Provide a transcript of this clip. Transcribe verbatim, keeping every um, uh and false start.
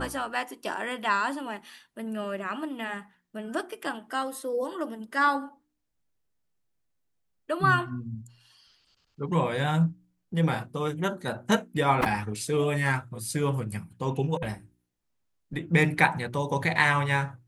xong rồi ba tôi chở ra đó, xong rồi mình ngồi đó, mình à, mình vứt cái cần câu xuống rồi mình câu, đúng Ừ. không? Đúng rồi á, nhưng mà tôi rất là thích, do là hồi xưa nha, hồi xưa hồi nhỏ tôi cũng gọi là đi- bên cạnh nhà tôi có cái ao nha,